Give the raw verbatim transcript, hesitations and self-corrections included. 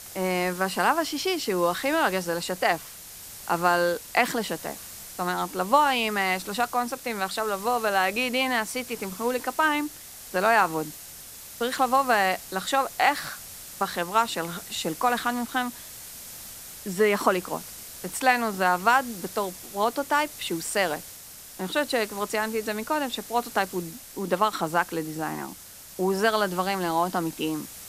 והשלב השישי, שהוא הכי מרגש, זה לשתף. אבל איך לשתף? זאת אומרת, לבוא עם שלושה קונספטים, ועכשיו לבוא ולהגיד, הנה, עשיתי, תמחאו לי כפיים, זה לא יעבוד. צריך לבוא ולחשוב איך בחברה של, של כל אחד מכם זה יכול לקרות. אצלנו זה עבד בתור פרוטוטייפ שהוא סרט. אני חושבת שכבר ציינתי את זה מקודם, שפרוטוטייפ הוא, הוא דבר חזק לדיזיינר. הוא עוזר לדברים להיראות אמיתיים.